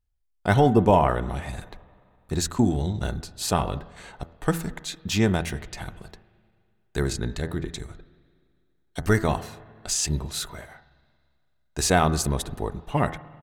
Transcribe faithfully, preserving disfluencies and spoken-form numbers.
I hold the bar in my hand. It is cool and solid, a perfect geometric tablet. There is an integrity to it. I break off a single square. The sound is the most important part.